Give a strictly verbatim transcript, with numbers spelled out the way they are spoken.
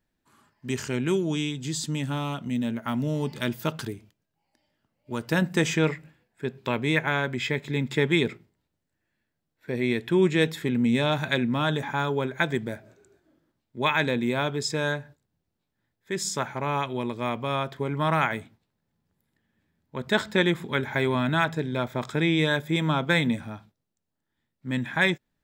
بخلو جسمها من العمود الفقري، وتنتشر في الطبيعة بشكل كبير، فهي توجد في المياه المالحة والعذبة، وعلى اليابسة في الصحراء والغابات والمراعي. وتختلف الحيوانات اللافقرية فيما بينها من حيث